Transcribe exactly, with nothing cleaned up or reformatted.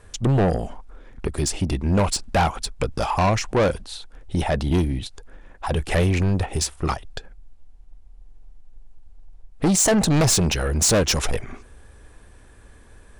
the more, because he did not doubt but the harsh words he had used had occasioned his flight. He sent a messenger in search of him,